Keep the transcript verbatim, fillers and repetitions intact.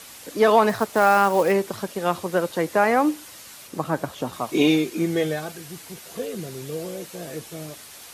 ירון, איך אתה רואה את החקירה החוזרת שהייתה היום? ואחר כך שחר. היא מלאה בוויכוחים, אני לא רואה את ה...